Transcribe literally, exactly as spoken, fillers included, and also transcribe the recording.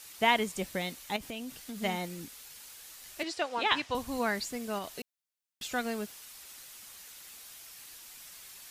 that is different, I think, mm-hmm. than... I just don't want yeah. people who are single, struggling with